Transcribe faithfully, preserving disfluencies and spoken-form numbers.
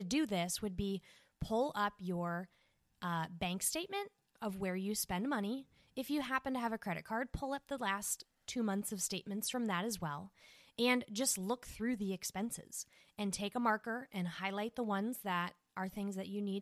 to do this would be pull up your uh, bank statement of where you spend money. If you happen to have a credit card, pull up the last two months of statements from that as well, and just look through the expenses and take a marker and highlight the ones that are things that you need